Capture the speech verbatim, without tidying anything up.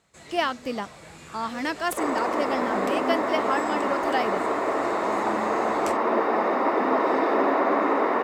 ಆಗ್ತಿಲ್ಲ. ಆ ಹಣಕಾಸಿನ್ ದಾಖಲೆಗಳ್ನ ಬೇಕಂತ್ಲೇ ಹಾಳ್ಮಾಡಿರೋ ಥರ ಇದೆ.